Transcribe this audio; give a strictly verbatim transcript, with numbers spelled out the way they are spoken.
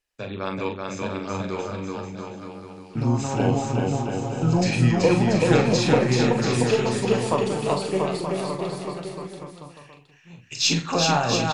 Sta arrivando, sta arrivando, sta arrivando. E circolare.